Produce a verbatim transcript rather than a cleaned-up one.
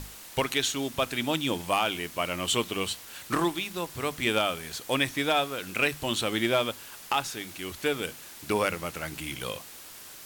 porque su patrimonio vale para nosotros. Rubido Propiedades, honestidad, responsabilidad hacen que usted duerma tranquilo.